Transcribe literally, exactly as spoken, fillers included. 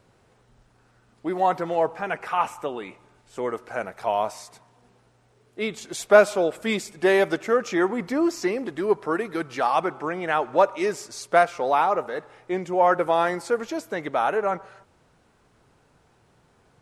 We want a more Pentecostally sort of Pentecost. Each special feast day of the church year, we do seem to do a pretty good job at bringing out what is special out of it into our divine service. Just think about it. On